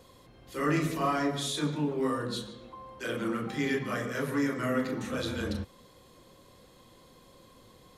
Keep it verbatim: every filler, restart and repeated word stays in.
thirty-five simple words that have been repeated by every American president